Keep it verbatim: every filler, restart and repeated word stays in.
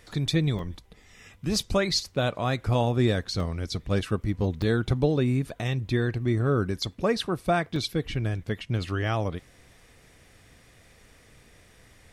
Continuum. This place that I call the X-Zone, it's a place where people dare to believe and dare to be heard. It's a place where fact is fiction and fiction is reality.